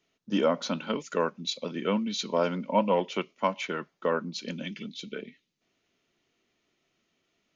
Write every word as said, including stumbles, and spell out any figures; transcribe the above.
The Oxon Hoath Gardens are the only surviving unaltered potsherd gardens in England today.